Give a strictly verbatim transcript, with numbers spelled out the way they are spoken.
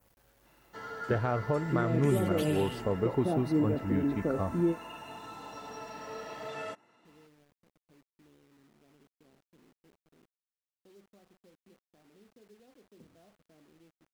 به هر حال ممنونیم از قرص‌ها، به خصوص آنتیبیوتیک‌ها.